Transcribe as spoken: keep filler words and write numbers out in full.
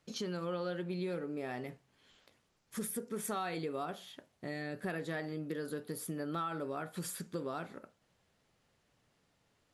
için oraları biliyorum yani. Fıstıklı sahili var. Ee, Karacaali'nin biraz ötesinde Narlı var. Fıstıklı var.